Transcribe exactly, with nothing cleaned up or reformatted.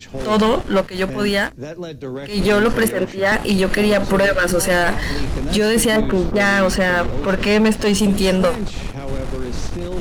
todo lo que yo podía, que yo lo presentía y yo quería pruebas, o sea, yo decía que ya, o sea, ¿por qué me estoy sintiendo